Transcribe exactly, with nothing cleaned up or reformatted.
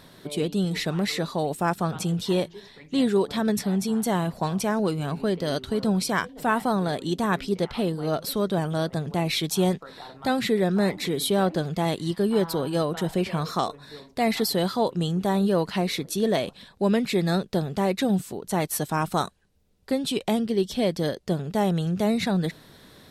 决定什么时候发放津贴。例如，他们曾经在皇家委员会的推动下发放了一大批的配额，缩短了等待时间。当时人们只需要等待一个月左右，这非常好。但是随后名单又开始积累，我们只能等待政府再次发放。根据 Anglicare 的等待名单上的